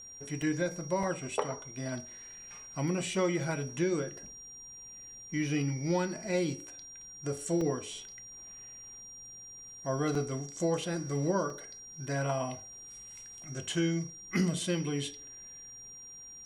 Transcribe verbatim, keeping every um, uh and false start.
If you do that, the bars are stuck again. I'm going to show you how to do it using one eighth the force, or rather the force and the work that uh, the two assemblies